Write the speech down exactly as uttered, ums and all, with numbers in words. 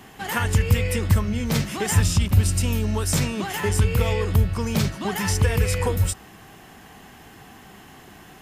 Contradicting communion, it's a sheepish team. What seem is a gullible gleam with these status quo.